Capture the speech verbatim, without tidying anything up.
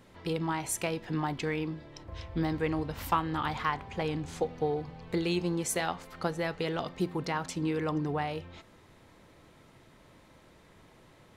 being my escape and my dream, remembering all the fun that I had playing football, believe in yourself because there'll be a lot of people doubting you along the way.